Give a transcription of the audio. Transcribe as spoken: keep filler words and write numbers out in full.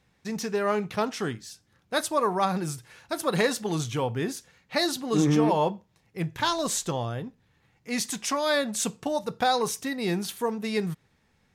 into their own countries. That's what Iran is. That's what Hezbollah's job is. Hezbollah's mm-hmm. job in Palestine is to try and support the Palestinians from the inv-